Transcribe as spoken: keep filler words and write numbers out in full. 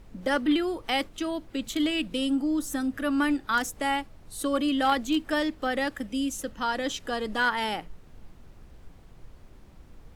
W H O पिछले dengue संक्रमण आस्तै सोरीलाजिकल परख दी सफारश करदा ऐ।